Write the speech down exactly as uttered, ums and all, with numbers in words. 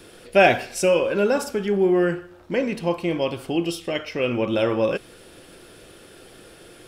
Back. So in the last video we were mainly talking about the folder structure and what Laravel is.